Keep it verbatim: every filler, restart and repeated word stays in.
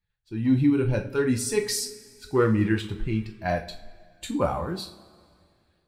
So you, he would have had thirty-six square meters to paint at two hours.